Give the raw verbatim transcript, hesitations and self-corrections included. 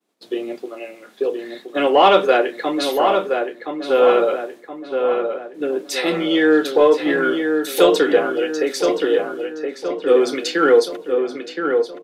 being implemented and a field being implemented. And a lot of that it comes and a lot of that it comes the the the ten year, twelve year filter down that it takes filter down that it takes those materials those materials.